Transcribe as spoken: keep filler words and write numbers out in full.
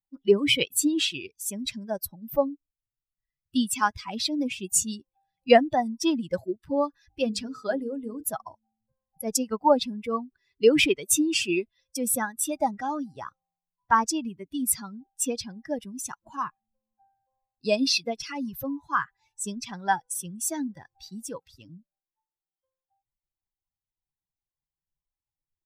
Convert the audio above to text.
流水侵蚀形成的丛峰。地壳抬升的时期，原本这里的湖泊变成河流流走，在这个过程中，流水的侵蚀就像切蛋糕一样，把这里的地层切成各种小块。岩石的差异风化形成了形象的啤酒瓶。